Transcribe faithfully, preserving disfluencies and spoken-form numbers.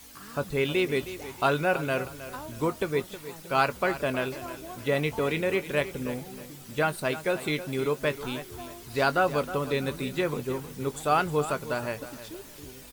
ਹਥੇਲੀ ਵਿੱਚ ulnar nerve, ਗੁੱਟ ਵਿੱਚ ਕਾਰਪਲ ਟਨਲ, ਜੈਨੀਟੋਰੀਨਰੀ ਟ੍ਰੈਕਟ ਨੂੰ ਜਾਂ ਸਾਈਕਲ ਸੀਟ ਨਿਊਰੋਪੈਥੀ ਜ਼ਿਆਦਾ ਵਰਤੋਂ ਦੇ ਨਤੀਜੇ ਵਜੋਂ ਨੁਕਸਾਨ ਹੋ ਸਕਦਾ ਹੈ।